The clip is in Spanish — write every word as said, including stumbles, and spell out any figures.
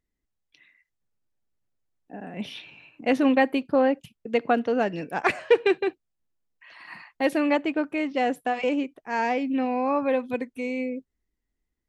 Ay, es un gatico de, de cuántos años. Ah, es un gatico que ya está viejito. Ay, no, pero ¿por qué?